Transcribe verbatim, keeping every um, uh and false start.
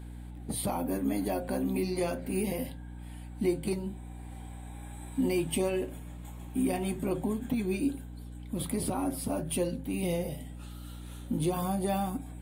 सागर में जाकर मिल जाती है, लेकिन नेचर यानी प्रकृति भी उसके साथ साथ चलती है। जहाँ जहाँ